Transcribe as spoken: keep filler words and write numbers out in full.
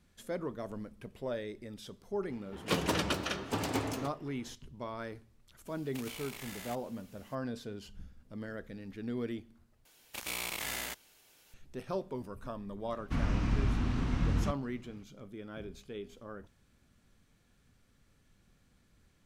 federal government to play in supporting those measures, not least by funding research and development that harnesses American ingenuity to help overcome the water challenges that some regions of the United States are